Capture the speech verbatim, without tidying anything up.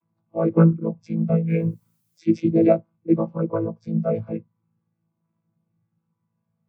海軍陸戰隊員，次次日日呢個海軍陸戰隊係